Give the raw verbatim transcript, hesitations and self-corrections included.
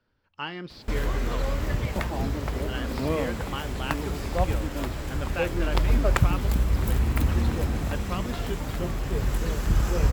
I am scared to go. And I am scared that my lack of skill and the fact that I may have traveled, I probably should